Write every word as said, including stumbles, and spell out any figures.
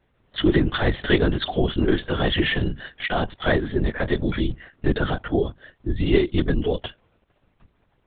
zu den Preisträgern des großen österreichischen Staatspreises in der Kategorie Literatur. Siehe eben dort.